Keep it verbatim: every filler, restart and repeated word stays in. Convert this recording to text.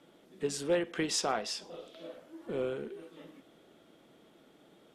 is very precise. Uh,